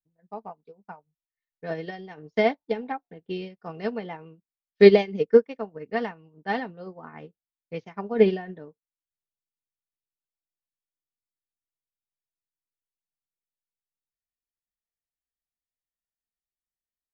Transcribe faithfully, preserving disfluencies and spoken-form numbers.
Lên phó phòng, trưởng phòng, rồi lên làm sếp, giám đốc này kia. Còn nếu mày làm freelance thì cứ cái công việc đó làm tới làm lui hoài thì sẽ hông có đi lên được.